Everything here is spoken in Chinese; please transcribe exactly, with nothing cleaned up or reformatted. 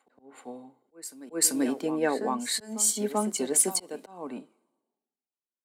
佛为什么为什么一定要往生西方极乐世界的道理？